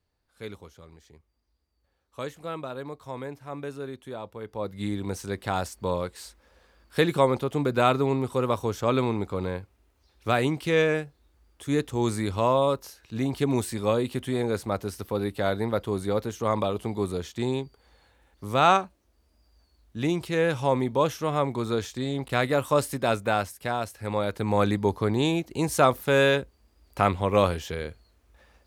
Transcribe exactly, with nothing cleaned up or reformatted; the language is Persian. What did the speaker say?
خیلی خوشحال میشیم. خواهش میکنم برای ما کامنت هم بذارید توی اپ‌های پادگیر مثل کست باکس. خیلی کامنتاتون به دردمون میخوره و خوشحالمون میکنه. و اینکه توی توضیحات لینک موسیقایی که توی این قسمت استفاده کردیم و توضیحاتش رو هم براتون گذاشتیم و لینک هامی باش رو هم گذاشتیم که اگر خواستید از دستکست حمایت مالی بکنید این صفحه تنها راهشه.